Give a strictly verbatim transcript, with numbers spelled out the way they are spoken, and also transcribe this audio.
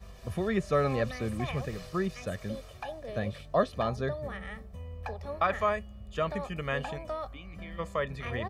Before we get started on the episode, we just want to take a brief second to thank our sponsor, Hi-Fi, jumping through dimensions, being the hero fighting to create